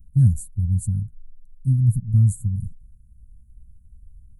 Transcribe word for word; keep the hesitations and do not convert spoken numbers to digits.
Yes, Bobby said, even if it does for me.